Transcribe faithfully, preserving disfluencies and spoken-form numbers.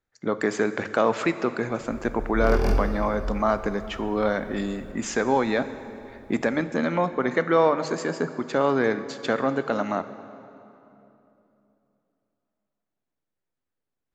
lo que es el pescado frito, que es bastante popular acompañado de tomate, lechuga y, y cebolla. Y también tenemos, por ejemplo, no sé si has escuchado del chicharrón de calamar.